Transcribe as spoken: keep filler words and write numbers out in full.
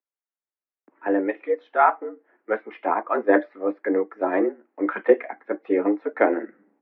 Alle Mitgliedstaaten müssen stark und selbstbewusst genug sein, um Kritik akzeptieren zu können.